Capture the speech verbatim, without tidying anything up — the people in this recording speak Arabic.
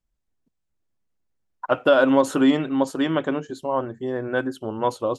حتى المصريين المصريين ما كانوش يسمعوا ان في نادي اسمه النصر